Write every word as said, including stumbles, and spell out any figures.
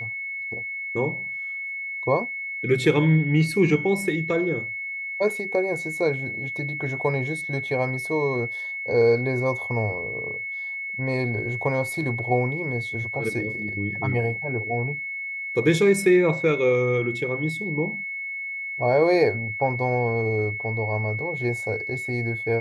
non? Quoi? Le tiramisu, je pense, c'est italien. Ah, c'est italien, c'est ça. Je, je t'ai dit que je connais juste le tiramisu, euh, euh, les autres non. euh, mais le- je connais aussi le brownie, mais je je Ah, pense les que c'est brownies, oui, c'est oui. américain, le brownie. T'as déjà essayé à faire euh, le tiramisu, non? Ouais, ouais, pendant, euh, pendant Ramadan, j'ai essa- essayé de faire.